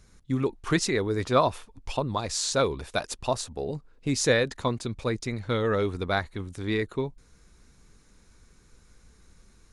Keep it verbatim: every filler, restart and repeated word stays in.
"You look prettier with it off, upon my soul, if that's possible," he said, contemplating her over the back of the vehicle.